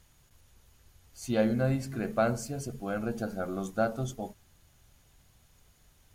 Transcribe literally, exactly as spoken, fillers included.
Si hay una discrepancia, se pueden rechazar los datos o